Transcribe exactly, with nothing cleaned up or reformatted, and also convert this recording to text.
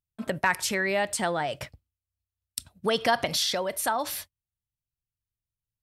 the bacteria to like wake up and show itself.